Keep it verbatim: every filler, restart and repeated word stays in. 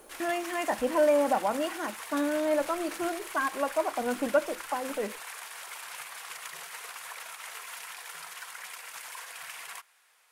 ใช่ๆจากที่ทะเลแบบว่ามีหาดทรายแล้วก็มีคลื่นซัดแล้วก็แบบตอนกลางคืนก็จุดไฟสวย